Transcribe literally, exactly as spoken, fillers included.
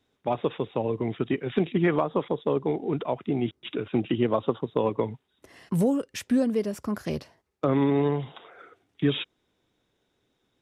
Wasserversorgung, für die öffentliche Wasserversorgung und auch die nicht öffentliche Wasserversorgung. Wo spüren wir das konkret? Ähm, wir